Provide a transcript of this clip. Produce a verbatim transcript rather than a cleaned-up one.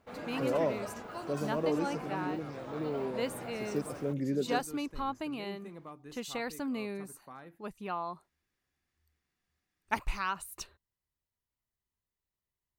Being introduced, nothing like that. This is just me popping in to share some news with y'all. I passed.